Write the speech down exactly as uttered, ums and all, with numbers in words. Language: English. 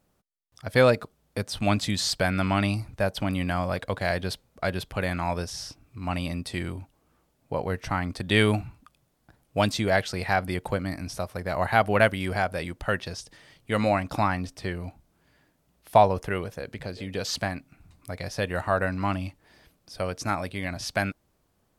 I feel like it's once you spend the money, that's when you know, like, okay, I just I just put in all this money into what we're trying to do. Once you actually have the equipment and stuff like that, or have whatever you have that you purchased, you're more inclined to follow through with it because you just spent, like I said, your hard-earned money. So it's not like you're going to spend